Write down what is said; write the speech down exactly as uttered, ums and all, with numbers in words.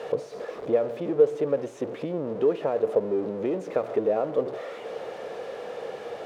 Wir haben viel über das Thema Disziplin, Durchhaltevermögen, Willenskraft gelernt und